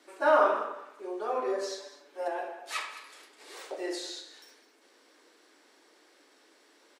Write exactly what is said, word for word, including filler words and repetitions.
thumb, you'll notice that this